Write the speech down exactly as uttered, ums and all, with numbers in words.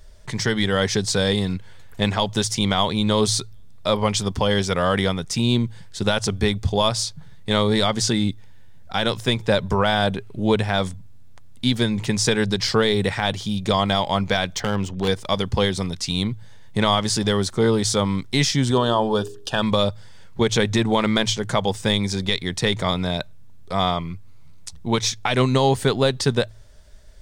contributor, I should say, and, and help this team out. He knows a bunch of the players that are already on the team, so that's a big plus. You know, he obviously, I don't think that Brad would have even considered the trade had he gone out on bad terms with other players on the team. You know, obviously there was clearly some issues going on with Kemba, which I did want to mention a couple things and get your take on that, um, which I don't know if it led to the